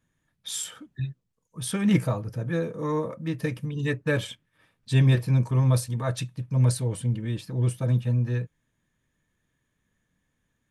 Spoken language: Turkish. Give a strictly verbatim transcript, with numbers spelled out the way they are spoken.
Su- Suni kaldı tabii. O bir tek Milletler Cemiyeti'nin kurulması gibi, açık diplomasi olsun gibi, işte ulusların kendi